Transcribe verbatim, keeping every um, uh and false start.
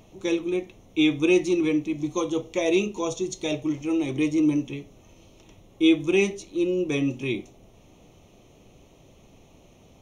calculate average inventory because your carrying cost is calculated on average inventory. Average inventory